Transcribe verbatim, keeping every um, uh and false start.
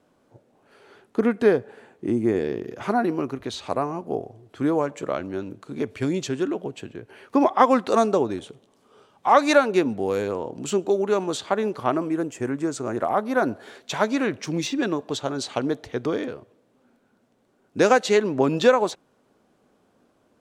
그럴 때 이게 하나님을 그렇게 사랑하고 두려워할 줄 알면 그게 병이 저절로 고쳐져요. 그럼 악을 떠난다고 돼 있어. 악이란 게 뭐예요? 무슨 꼭 우리가 뭐 살인, 간음 이런 죄를 지어서가 아니라 악이란 자기를 중심에 놓고 사는 삶의 태도예요. 내가 제일 먼저라고